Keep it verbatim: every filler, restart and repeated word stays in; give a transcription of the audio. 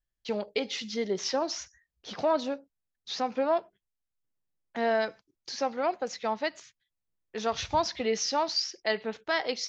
qui ont étudié les sciences qui croient en Dieu. Tout simplement, euh, tout simplement parce qu'en fait, genre, je pense que les sciences, elles peuvent pas ex-